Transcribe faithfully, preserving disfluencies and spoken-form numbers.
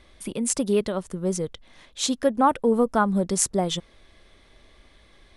the instigator of the visit, she could not overcome her displeasure.